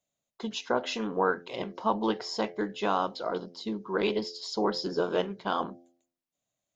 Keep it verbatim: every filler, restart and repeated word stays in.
Construction work and public sector jobs are the two greatest sources of income.